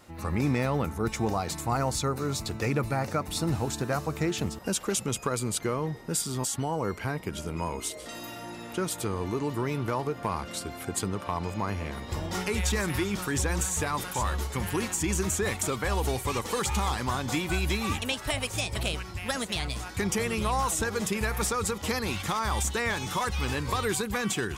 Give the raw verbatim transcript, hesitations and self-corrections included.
From email and virtualized file servers to data backups and hosted applications. As Christmas presents go, this is a smaller package than most. Just a little green velvet box that fits in the palm of my hand. H M V presents South Park, complete season six, available for the first time on D V D. It makes perfect sense. Okay, run with me on this. Containing all seventeen episodes of Kenny, Kyle, Stan, Cartman, and Butter's adventures.